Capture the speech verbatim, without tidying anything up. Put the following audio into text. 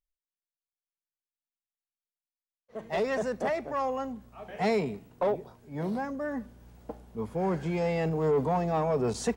A is a tape rolling. A. Oh. You remember? Before G A N, we were going on, what, the